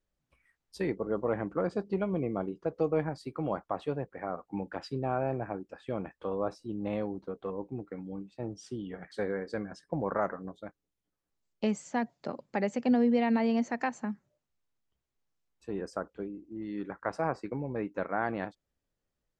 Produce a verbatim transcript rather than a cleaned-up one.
Sí, porque por ejemplo, ese estilo minimalista, todo es así como espacios despejados, como casi nada en las habitaciones, todo así neutro, todo como que muy sencillo. Se, se me hace como raro, no sé. Exacto, parece que no viviera nadie en esa casa. Sí, exacto. Y, y las casas así como mediterráneas.